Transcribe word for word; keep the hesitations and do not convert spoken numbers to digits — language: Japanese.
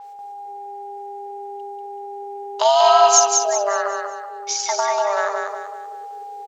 えー、すごいな。すごいな。